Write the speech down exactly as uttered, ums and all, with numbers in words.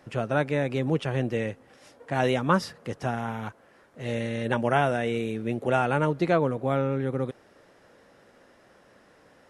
Mucho atraque, aquí hay mucha gente cada día más que está eh, enamorada y vinculada a la náutica, con lo cual yo creo que